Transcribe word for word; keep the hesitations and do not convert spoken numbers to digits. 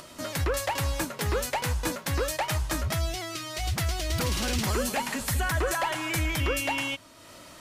तोहर मंडक सजाई